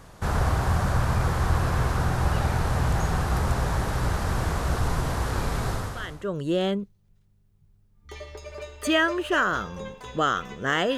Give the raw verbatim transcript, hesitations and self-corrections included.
范仲淹，江上往来